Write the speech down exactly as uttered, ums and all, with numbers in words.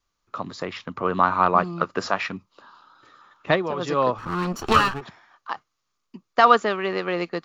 conversation and probably my highlight mm. of the session. Okay, what was, was your point? Yeah, I, that was a really really good